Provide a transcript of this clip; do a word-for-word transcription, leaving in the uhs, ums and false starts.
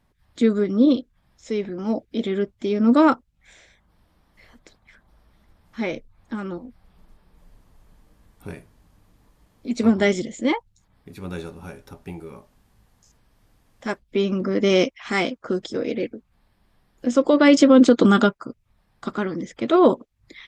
十分に水分を入れるっていうのが、はい、あの、はい。一番大あ、事ですね。一番大事だと、はい。タッピングが。タッピングで、はい、空気を入れる。そこが一番ちょっと長くかかるんですけど、